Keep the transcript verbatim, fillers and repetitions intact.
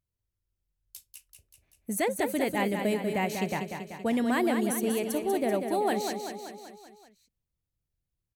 Zan tafi da ɗalibai guda shida, wani malami sai ya taho da ragowar shi.